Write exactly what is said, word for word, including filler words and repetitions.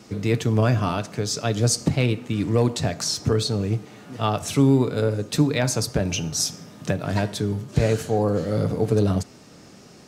dear to my heart because I just paid the road tax personally uh, through uh, two air suspensions that I had to pay for uh, over the last